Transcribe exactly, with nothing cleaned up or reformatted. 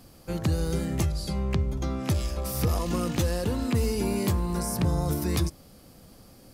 Found my better me in the small things.